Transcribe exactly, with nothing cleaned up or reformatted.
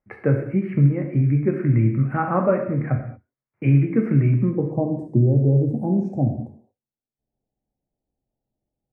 dass ich mir ewiges Leben erarbeiten kann. Ewiges Leben bekommt der, der sich anstrengt.